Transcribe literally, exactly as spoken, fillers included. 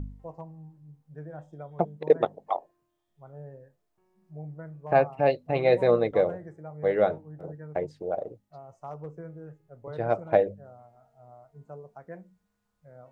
প্রথম যেদিন আসছিলাম ওই দিন অনেক মানে মুভমেন্ট বা থাই গেছে অনেক ওইরান হাই সুলাই স্যার বলছিলেন যে বয়স ইনশাআল্লাহ থাকেন